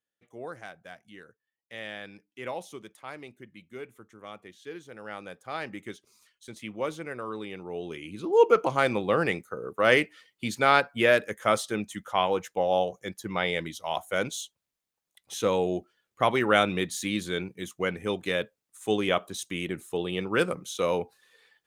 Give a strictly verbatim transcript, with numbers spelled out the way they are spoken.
Gore had that year. And it also, the timing could be good for Travante Citizen around that time, because since he wasn't an early enrollee, he's a little bit behind the learning curve, right? He's not yet accustomed to college ball and to Miami's offense. So probably around midseason is when he'll get fully up to speed and fully in rhythm. So